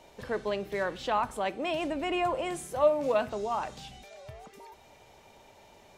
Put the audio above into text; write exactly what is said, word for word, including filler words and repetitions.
crippling fear of sharks like me, the video is so worth a watch.